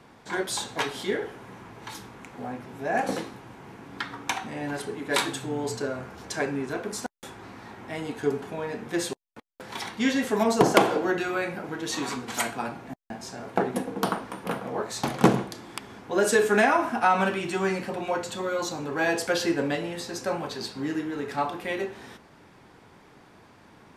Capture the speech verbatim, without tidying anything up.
strips over here, like that. And that's what you got your tools to tighten these up and stuff. And you can point it this way. Usually for most of the stuff that we're doing, we're just using the tripod, and that's uh, pretty good. It works. Well, that's it for now. I'm going to be doing a couple more tutorials on the Red, especially the menu system, which is really, really complicated.